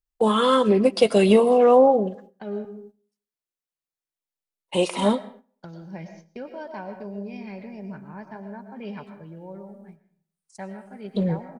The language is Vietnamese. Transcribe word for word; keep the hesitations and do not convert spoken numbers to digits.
Wow, mày biết chơi cờ vua luôn. Ừ. Thiệt hả? Ừ, hồi trước á tao ở chung với hai đứa em họ, xong nó có đi học cờ vua luôn mày, xong nó có đi Ừ. thi đấu.